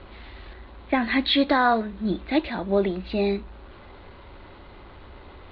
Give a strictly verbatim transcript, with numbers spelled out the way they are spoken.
让他知道你在挑拨离间。